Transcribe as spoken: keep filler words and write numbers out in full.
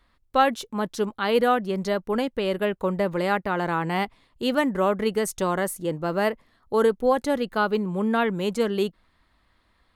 பட்ஜ் மற்றும் ஐ-ராட் என்ற புனைப்பெயர்கள் கொண்ட விளையாட்டாளரான இவன் ராட்ரிகஸ் டாரஸ் என்பவர் ஒரு புவர்ட்டோ ரிக்காவின் முன்னாள் மேஜர் லீக்.